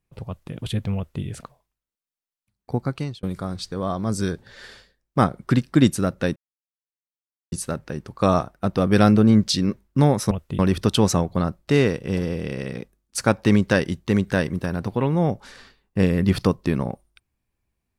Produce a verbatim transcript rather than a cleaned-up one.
とかって教えてもらっていいですか？効果検証に関しては、まず、まあ、クリック率だったり、率だったりとか、あとはブランド認知のそのリフト調査を行って、えー、使ってみたい、行ってみたいみたいなところの、えー、リフトっていうのを